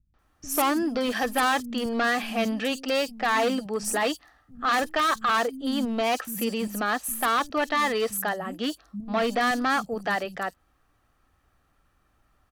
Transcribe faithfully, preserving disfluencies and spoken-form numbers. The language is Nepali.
सन् दुई हजार तिनमा हेन्ड्रिकले काइल बुसलाई आर्का आरई म्याक्स सिरिजमा सातवटा रेसका लागि मैदानमा उतारेका